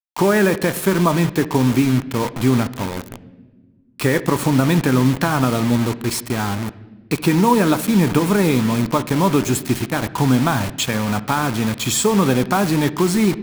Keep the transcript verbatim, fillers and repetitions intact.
Coelet è fermamente convinto di una cosa, che è profondamente lontana dal mondo cristiano e che noi alla fine dovremo in qualche modo giustificare come mai c'è una pagina, ci sono delle pagine così